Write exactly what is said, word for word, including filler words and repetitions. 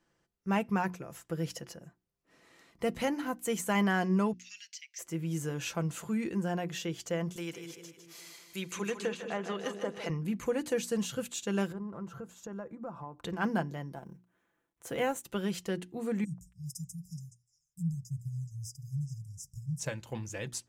Mike Markloff berichtete: Der Pen hat sich seiner No-Politics-Devise schon früh in seiner Geschichte entledigt. Wie politisch also ist der Pen? Wie politisch sind Schriftstellerinnen und Schriftsteller überhaupt in anderen Ländern? Zuerst berichtet Uwe Lüth. Im Zentrum selbst